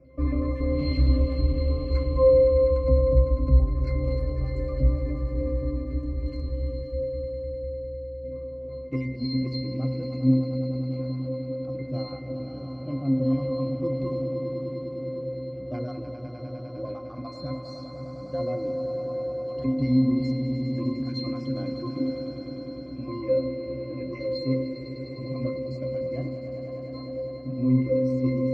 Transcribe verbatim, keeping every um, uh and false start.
Muy